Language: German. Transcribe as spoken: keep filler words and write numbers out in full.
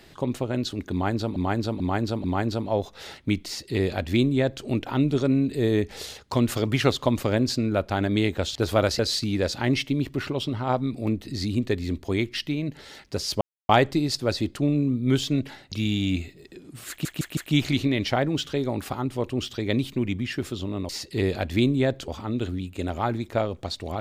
Konferenz und gemeinsam, gemeinsam, gemeinsam, gemeinsam auch mit äh, Adveniat und anderen äh, Konfer- Bischofskonferenzen Lateinamerikas. Das war das, dass sie das einstimmig beschlossen haben und sie hinter diesem Projekt stehen. Das Zweite ist, was wir tun müssen, die kirchlichen Entscheidungsträger und Verantwortungsträger, nicht nur die Bischöfe, sondern auch äh, Adveniat, auch andere wie Generalvikare, Pastoral